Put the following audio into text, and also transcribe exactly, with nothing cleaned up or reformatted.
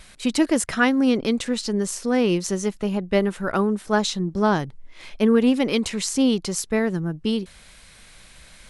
She took as kindly an interest in the slaves as if they had been of her own flesh and blood, and would even intercede to spare them a beating.